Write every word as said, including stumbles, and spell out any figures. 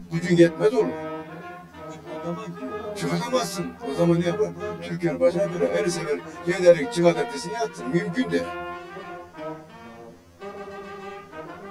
Gücün yetmez olur. Çıkaramazsın. O zaman ne yapar? Türkiye'nin başına bir her sefer giderek çıkart etsin yatsın. Mümkün değil.